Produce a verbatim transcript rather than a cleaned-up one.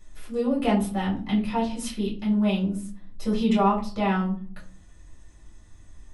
flew against them and cut his feet and wings till he dropped down